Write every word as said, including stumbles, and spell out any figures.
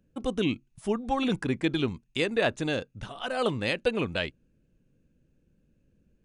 ചെറുപ്പത്തിൽ ഫുട്ബോളിലും ക്രിക്കറ്റിലും എന്റെ അച്ഛന് ധാരാളം നേട്ടങ്ങളുണ്ടായി.